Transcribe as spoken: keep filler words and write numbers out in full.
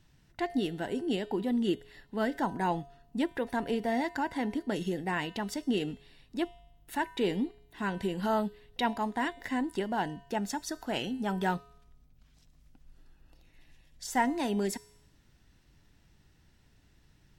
Trách nhiệm và ý nghĩa của doanh nghiệp với cộng đồng giúp trung tâm y tế có thêm thiết bị hiện đại trong xét nghiệm, giúp phát triển, hoàn thiện hơn trong công tác khám chữa bệnh, chăm sóc sức khỏe nhân dân. Sáng ngày mười sáu